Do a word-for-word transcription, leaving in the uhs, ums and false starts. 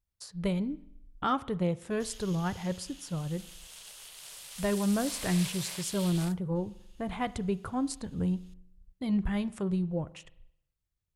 Then, after their first delight had subsided, they were most anxious to sell an article that had to be constantly and painfully watched.